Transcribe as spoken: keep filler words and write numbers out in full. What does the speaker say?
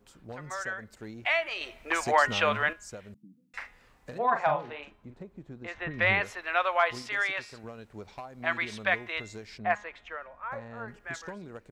to murder any newborn children, more healthy, is advanced in an otherwise serious and respected Essex Journal. I urge members